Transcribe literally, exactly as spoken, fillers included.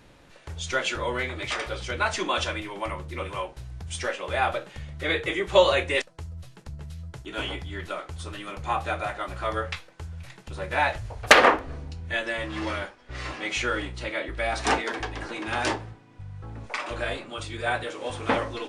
stretch your O-ring and make sure it doesn't stretch. Not too much. I mean, you want to, you know, you want to stretch it all the way out. But if it, if you pull it like this, you know, you, you're done. So then you want to pop that back on the cover, just like that. And then you want to make sure you take out your basket here and clean that. Okay. Once you do that, there's also another little